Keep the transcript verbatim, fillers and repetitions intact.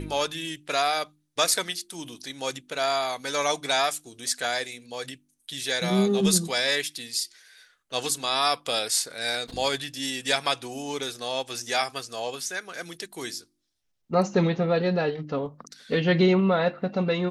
mod pra basicamente tudo. Tem mod pra melhorar o gráfico do Skyrim, mod que gera novas Hum, quests, novos mapas, é, mod de, de armaduras novas, de armas novas, é, mu- é muita coisa. nossa, tem muita variedade, então. Eu joguei uma época também